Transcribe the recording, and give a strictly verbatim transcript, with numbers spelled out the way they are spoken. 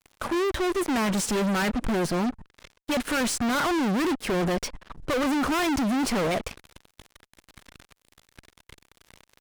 Queen told his majesty of my proposal. He at first not only ridiculed it, but was inclined to veto it.